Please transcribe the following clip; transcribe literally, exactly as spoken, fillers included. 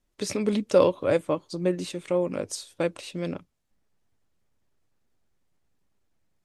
Bisschen beliebter auch einfach, so männliche Frauen als weibliche Männer.